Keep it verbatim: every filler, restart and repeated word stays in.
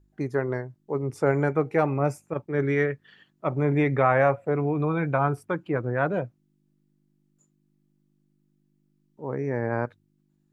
Teacher ने, उन sir ने तो क्या मस्त अपने लिए अपने लिए गाया, फिर वो उन्होंने डांस तक किया था, याद है? वही है यार।